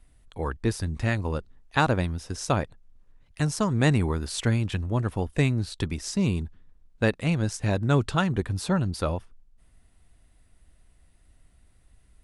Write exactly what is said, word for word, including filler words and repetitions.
or disentangle it out of Amos's sight. And so many were the strange and wonderful things to be seen that Amos had no time to concern himself